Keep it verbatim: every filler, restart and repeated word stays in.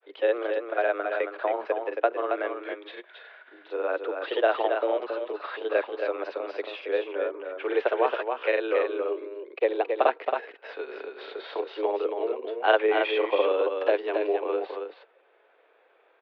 et qu'elle n'était pas la même fréquence, elle n'était pas dans le même but de à tout prix la rencontre, à tout prix la consommation sexuelle. Je voulais savoir quel, quel impact ce, ce sentiment de honte avait sur euh, ta vie amoureuse.